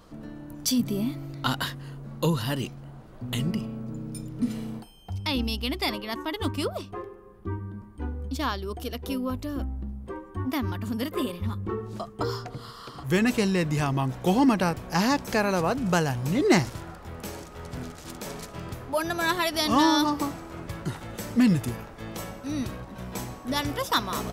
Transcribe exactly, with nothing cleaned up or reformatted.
ජීතියෙන් ඔව් හරි ඇන්ඩි ඇයි මේ ගැන දැනගෙනත් මට නොකිව්වේ යාළුවෝ කියලා කිව්වට දැන් මට හොඳට තේරෙනවා වෙන කෙල්ලේ දිහා මං කොහොමටත් ඇහැක් කරලවත් බලන්නේ නැහැ බොන්න මොන හරි දෙන්න මෙන්න තියලා හ්ම් දැන්ට සමාව